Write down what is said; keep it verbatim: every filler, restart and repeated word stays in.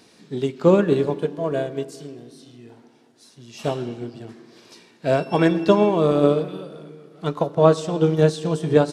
l'école et éventuellement la médecine, si, si Charles le veut bien. Euh, en même temps, euh, incorporation, domination, subversion,